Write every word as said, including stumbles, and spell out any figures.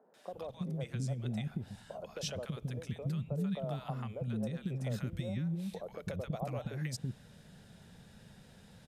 قررت بهزيمتها، وشكرت كلينتون فريق حملتها الانتخابية وكتبت على حساب